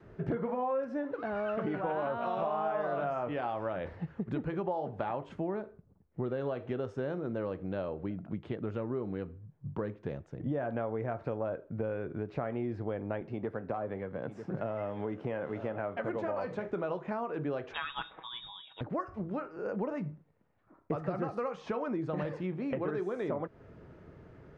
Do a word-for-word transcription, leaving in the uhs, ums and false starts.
The pickleball isn't? Oh, People wow. are fired up. Yeah, right. Did pickleball vouch for it? Were they like, get us in? And they're like, no, we we can't. There's no room. We have breakdancing. Yeah, no, we have to let the, the Chinese win nineteen different diving events. Um, we can't we can't have Every pickleball. time I check the medal count, it'd be like, like what what what are they? Not, they're not showing these on my T V. What are they winning? So